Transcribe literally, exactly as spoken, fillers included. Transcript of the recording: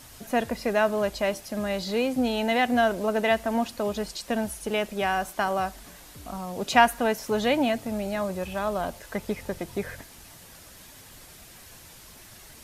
Церковь всегда была частью моей жизни, и, наверное, благодаря тому, что уже с четырнадцати лет я стала э, участвовать в служении, это меня удержало от каких-то таких